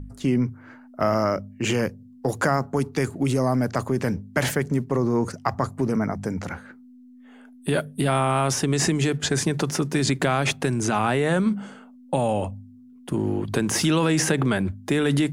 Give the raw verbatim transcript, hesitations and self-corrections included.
tím, že OK, pojďte, uděláme takový ten perfektní produkt a pak půjdeme na ten trh. Já, já si myslím, že přesně to, co ty říkáš, ten zájem o tu, ten cílový segment, ty lidi,